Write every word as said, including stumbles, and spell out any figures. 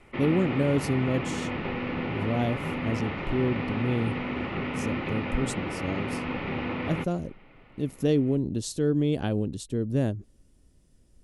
They weren't noticing much of life as it appeared to me, except their personal selves. I thought if they wouldn't disturb me, I wouldn't disturb them.